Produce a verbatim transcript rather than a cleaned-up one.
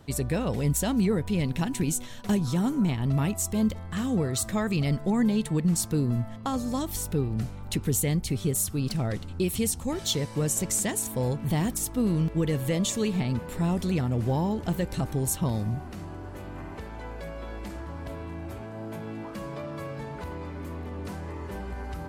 ago, in some European countries, a young man might spend hours carving an ornate wooden spoon, a love spoon, to present to his sweetheart. If his courtship was successful, that spoon would eventually hang proudly on a wall of the couple's home.